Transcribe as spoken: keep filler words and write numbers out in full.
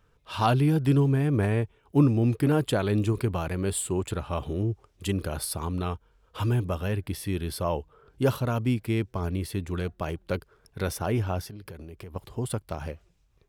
हालिया दिनों में मैं उन मुमकिन चैलेंजों के बारे में सोच रहा हूँ जिनका सामना हमें बगैर किसी रिसाव या खराबी के पानी से जुड़े पाइप तक रसाई हासिल करने के वक्त हो सकता है।